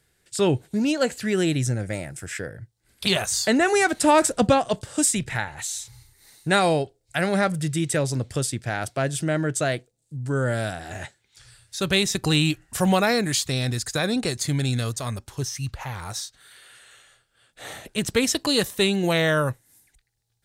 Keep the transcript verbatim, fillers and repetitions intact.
So we meet like three ladies in a van for sure. Yes. And then we have a talks about a pussy pass. Now, I don't have the details on the pussy pass, but I just remember it's like, bruh. So basically, from what I understand is, because I didn't get too many notes on the pussy pass, it's basically a thing where